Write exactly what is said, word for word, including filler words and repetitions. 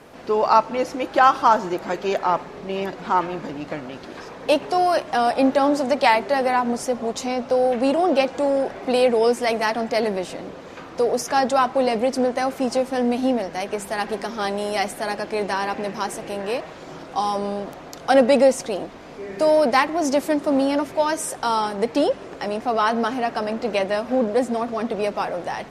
तो आपने इसमें क्या खास देखा कि आपने हामी भरी करने की? एक तो in terms of the character अगर आप मुझसे पूछें तो we don't get to play roles like that on television, तो उसका जो आपको लेवरेज मिलता है वो फीचर फिल्म में ही मिलता है, किस तरह की कहानी या इस तरह का किरदार आप निभा सकेंगे ऑन अ बिगर स्क्रीन. तो that was different for me end of course the team, I mean Fawad, Mahira coming together, who does not want to be a part of that.